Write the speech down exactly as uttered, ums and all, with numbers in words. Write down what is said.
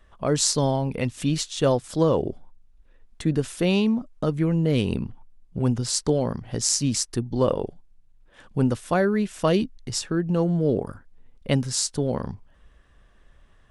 our song and feast shall flow to the fame of your name when the storm has ceased to blow, when the fiery fight is heard no more, and the storm